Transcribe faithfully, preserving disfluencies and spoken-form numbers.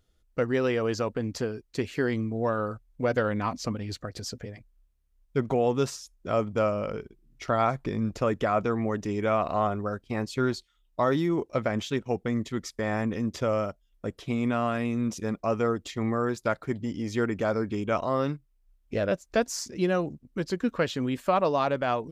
but really always open to to hearing more whether or not somebody is participating. The goal of this of the track and to like gather more data on rare cancers, are you eventually hoping to expand into like canines and other tumors that could be easier to gather data on? Yeah, that's, that's, you know, it's a good question. We've thought a lot about